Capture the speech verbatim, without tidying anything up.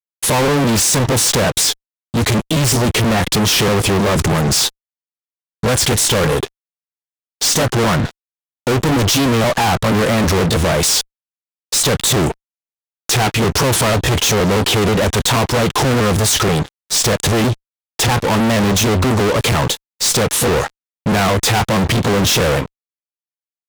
Following these simple steps, you can easily connect and share with your loved ones. Let's get started. Step one. Open the Gmail app on your Android device. Step two. Tap your profile picture located at the top right corner of the screen. Step three. Tap on Manage your Google account. Step four. Now tap on People and Sharing.